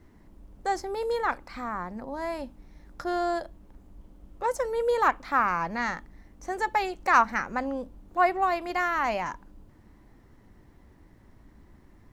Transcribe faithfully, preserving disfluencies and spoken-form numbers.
แต่ฉันไม่มีหลักฐานเว้ยคือก็ฉันไม่มีหลักฐานอ่ะฉันจะไปกล่าวหามันพลอยๆไม่ได้อ่ะ